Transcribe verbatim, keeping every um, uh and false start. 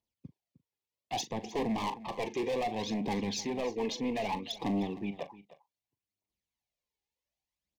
Es pot formar a partir de la desintegració d'alguns minerals, com l'albita.